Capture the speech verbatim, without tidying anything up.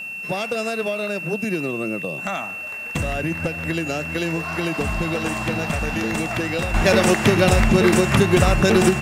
പാട്ട് നന്നായിട്ട് പാടുകയാണെങ്കിൽ പൂത്തിരുന്നു കേട്ടോ. സാരിത്തക്കിളി നാക്കിളി മുക്കിളി തൊട്ടുകളിക്കണ കടലിൽ കുട്ടികളെ മുത്തുകണക്കൊരു കൊച്ചു കിടാത്തരുത്